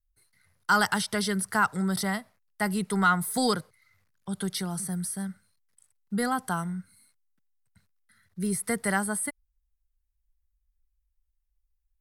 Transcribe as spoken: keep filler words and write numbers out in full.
Ale až ta ženská umře, tak ji tu mám furt. Otočila jsem se. Byla tam. Vy jste teda zase